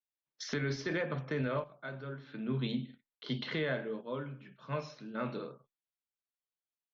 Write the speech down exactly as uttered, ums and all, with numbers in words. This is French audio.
C'est le célèbre ténor Adolphe Nourrit qui créa le rôle du prince Lindor.